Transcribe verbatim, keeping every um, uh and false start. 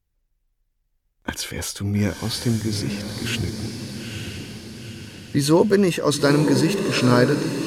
als wärst du mir aus dem Gesicht geschnitten. Wieso bin ich aus deinem Gesicht geschneidet?